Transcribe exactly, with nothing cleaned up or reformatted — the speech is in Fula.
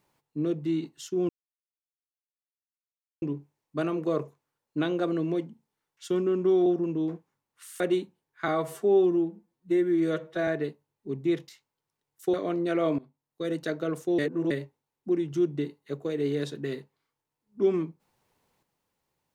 noddi suundu banam gorko nangam no moƴƴi. sondondowru ndu fadi ha fowru dewi yottade o dirti. fo on nyaloma koyɗe caggal fo ɗum ɓuri judde e koyɗe yeeso ɗe. ɗum